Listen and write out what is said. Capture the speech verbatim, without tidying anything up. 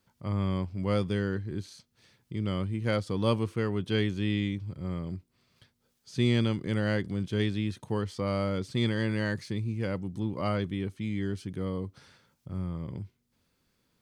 uh, whether it's, you know, he has a love affair with Jay-Z, um, seeing him interact with Jay-Z's courtside, seeing the interaction he had with Blue Ivy a few years ago. Um,